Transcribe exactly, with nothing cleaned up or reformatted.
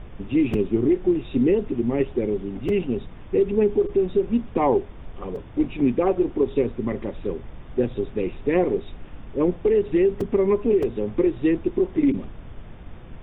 indígenas e o reconhecimento de mais terras indígenas é de uma importância vital. A continuidade do processo de demarcação dessas dez terras é um presente para a natureza, é um presente para o clima.